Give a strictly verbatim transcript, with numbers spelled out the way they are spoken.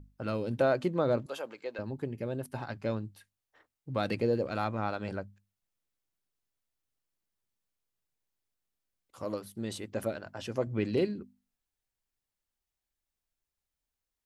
لو انت اكيد ما جربتهاش قبل كده، ممكن كمان نفتح اكونت وبعد كده تبقى العبها على مهلك. خلاص ماشي اتفقنا، اشوفك بالليل.